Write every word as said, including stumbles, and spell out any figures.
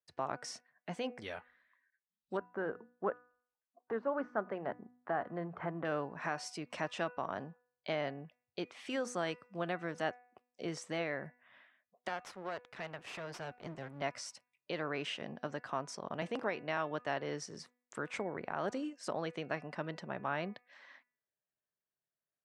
box. I think yeah. what the what there's always something that, that Nintendo has to catch up on, and it feels like whenever that is there, that's what kind of shows up in their next iteration of the console. And I think right now what that is is virtual reality. It's the only thing that can come into my mind.